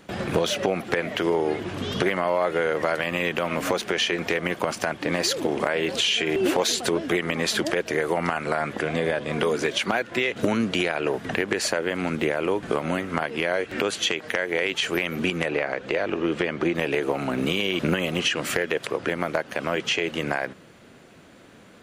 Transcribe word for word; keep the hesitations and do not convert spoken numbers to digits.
Vă spun pentru prima oară va veni domnul fost președinte Emil Constantinescu aici și fostul prim-ministru Petre Roman la întâlnirea din douăzeci martie. Un dialog. Trebuie să avem un dialog români, maghiari, toți cei care aici vrem binele Ardealului, vrem binele României. Nu e niciun fel de problemă dacă noi cei din Ardeal